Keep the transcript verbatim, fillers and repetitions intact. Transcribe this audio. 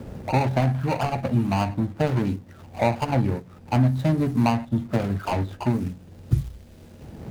Call Central up in Martin Ferry, Ohio, and attended Martin Ferry High School.